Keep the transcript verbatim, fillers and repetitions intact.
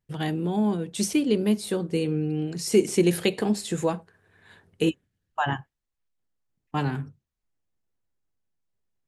Vraiment, euh, tu sais, ils les mettent sur des... hum, C'est c'est les fréquences, tu vois. Et voilà, voilà.